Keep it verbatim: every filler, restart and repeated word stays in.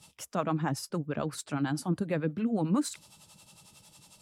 täckt av de här stora ostronen som tog över blåmus.